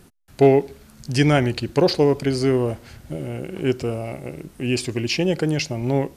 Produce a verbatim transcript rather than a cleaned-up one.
По динамике прошлого призыва это есть увеличение, конечно, но